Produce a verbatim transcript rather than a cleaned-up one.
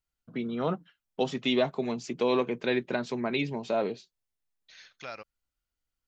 opinión positiva como en sí todo lo que trae el transhumanismo, ¿sabes? Claro.